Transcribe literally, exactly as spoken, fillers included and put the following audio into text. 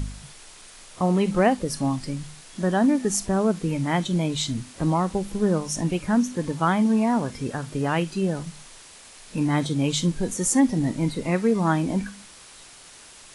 Only breath is wanting, but under the spell of the imagination, the marble thrills and becomes the divine reality of the ideal. Imagination puts a sentiment into every line and